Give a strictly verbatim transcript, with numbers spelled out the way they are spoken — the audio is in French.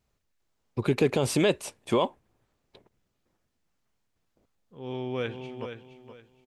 Faut que quelqu'un s'y mette, tu vois? Oh, ouais, je vois.